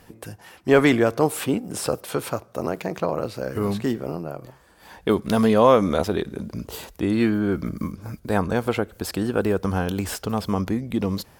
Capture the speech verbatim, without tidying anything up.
Men jag vill ju att de finns, att författarna kan klara sig och skriva den där. Va? Jo, nej men jag, alltså det, det är ju det enda jag försöker beskriva, det är att de här listorna som man bygger, de